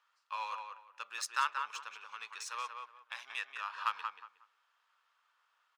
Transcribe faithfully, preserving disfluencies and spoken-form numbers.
اور تبرستان پر مشتمل ہونے کے سبب اہمیت کا حامل۔